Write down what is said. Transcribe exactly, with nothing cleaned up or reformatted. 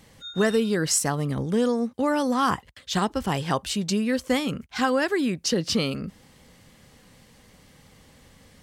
Whether you're selling a little or a lot, Shopify helps you do your thing, however you cha-ching.